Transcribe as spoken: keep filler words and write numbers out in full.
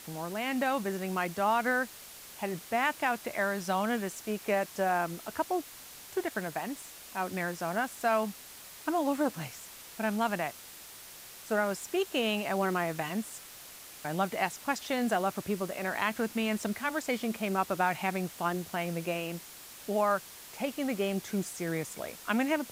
from Orlando, visiting my daughter, headed back out to Arizona to speak at um, a couple, two different events out in Arizona. So I'm all over the place, but I'm loving it. So when I was speaking at one of my events, I love to ask questions. I love for people to interact with me. And some conversation came up about having fun playing the game or taking the game too seriously. I'm going to have a